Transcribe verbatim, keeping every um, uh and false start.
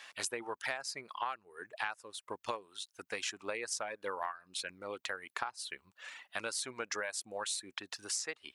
As they were passing onward, Athos proposed that they should lay aside their arms and military costume and assume a dress more suited to the city.